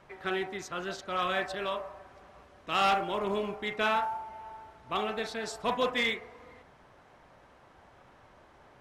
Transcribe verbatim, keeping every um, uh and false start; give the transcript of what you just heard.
শিক্ষানীতি সাজেস্ট করা হয়েছিল তার মরহুম পিতা বাংলাদেশের স্থপতি